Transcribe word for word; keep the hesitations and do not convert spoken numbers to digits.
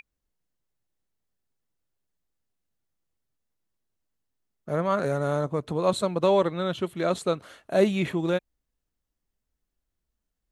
انا ما يعني انا كنت اصلا بدور ان انا اشوف لي اصلا اي شغلانه